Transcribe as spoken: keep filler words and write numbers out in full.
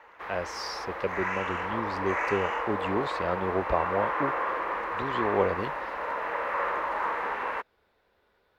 à cet abonnement de newsletter audio. C'est un euro par mois ou douze euros à l'année.